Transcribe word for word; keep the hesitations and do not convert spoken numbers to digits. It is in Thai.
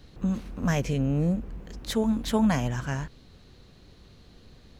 อืมหมายถึงช่วงช่วงไหนเหรอคะ